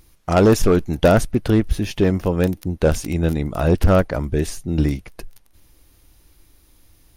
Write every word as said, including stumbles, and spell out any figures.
Alle sollten das Betriebssystem verwenden, das ihnen im Alltag am besten liegt.